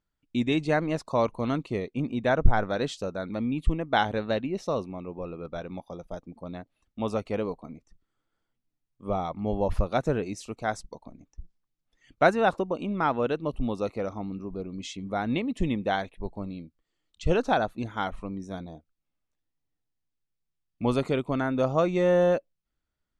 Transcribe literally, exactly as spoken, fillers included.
ایده جمعی از کارکنان که این ایده رو پرورش دادن و میتونه بهره‌وری سازمان رو بالا ببره مخالفت میکنه، مذاکره بکنید و موافقت رئیس رو کسب بکنید. بعضی وقتا با این موارد ما تو مذاکره هامون روبرو میشیم و نمیتونیم درک بکنیم چرا طرف این حرف رو میزنه. مذاکره کننده های